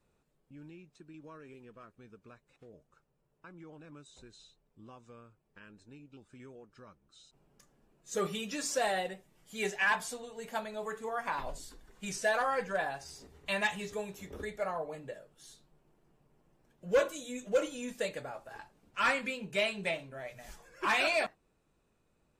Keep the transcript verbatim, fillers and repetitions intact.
You need to be worrying about me, the Black Hawk. I'm your nemesis, lover, and needle for your drugs. So he just said he is absolutely coming over to our house. He said our address, and that he's going to creep in our windows. What do you What do you think about that? I am being gangbanged right now. I am.